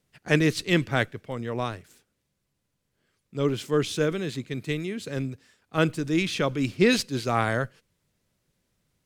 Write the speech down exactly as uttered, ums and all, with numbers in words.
and its impact upon your life. Notice verse seven as he continues, and unto thee shall be his desire